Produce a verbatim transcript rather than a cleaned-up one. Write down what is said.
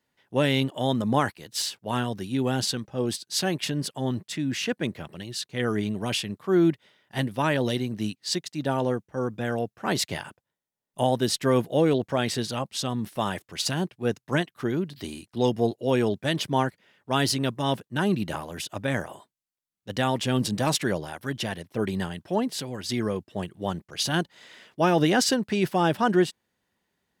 weighing on the markets while the U S imposed sanctions on two shipping companies carrying Russian crude and violating the sixty dollars per barrel price cap. All this drove oil prices up some five percent, with Brent crude, the global oil benchmark, rising above ninety dollars a barrel. The Dow Jones Industrial Average added thirty-nine points, or zero point one percent, while the S and P five hundred